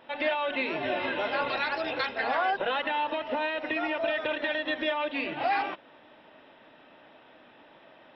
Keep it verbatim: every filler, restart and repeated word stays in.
ਅੱਗੇ ਆਓ ਜੀ ਰਾਜਾ ਆਬਦ ਸਾਹਿਬ ਟੀਵੀ ਆਪਰੇਟਰ ਜਿਹੜੇ ਜਿੱਤੇ ਆਓ ਜੀ।